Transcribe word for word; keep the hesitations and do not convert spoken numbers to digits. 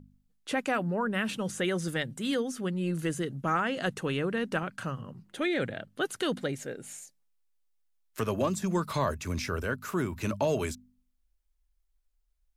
Check out more national sales event deals when you visit buy a toyota dot com. Toyota, let's go places. For the ones who work hard to ensure their crew can always